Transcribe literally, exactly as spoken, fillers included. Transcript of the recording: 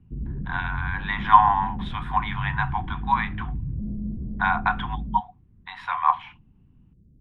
Euh, les gens se font livrer n'importe quoi et tout, à, à tout moment, et ça marche.